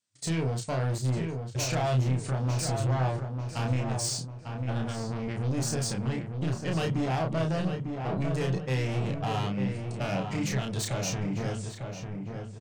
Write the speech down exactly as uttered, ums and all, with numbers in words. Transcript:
too, as far as the astrology from us as well. I mean, it's, I don't know when we release this, it might, you know, it might be out by then, but we did a, um, uh, Patreon discussion with